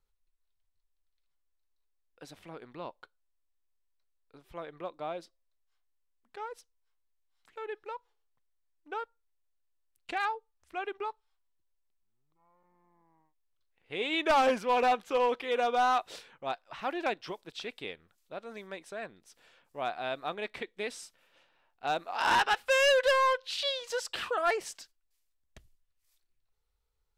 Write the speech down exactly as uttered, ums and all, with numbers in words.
There's a floating block. There's a floating block, guys. Guys, floating block. Nope. Cow, floating block. He knows what I'm talking about. Right, how did I drop the chicken? That doesn't even make sense. Right, um, I'm going to cook this. Um, ah, my food! Oh, Jesus Christ!